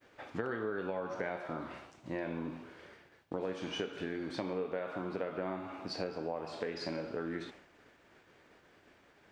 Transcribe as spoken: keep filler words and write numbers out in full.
Very, very large bathroom. In relationship to some of the bathrooms that I've done, this has a lot of space in it. They're used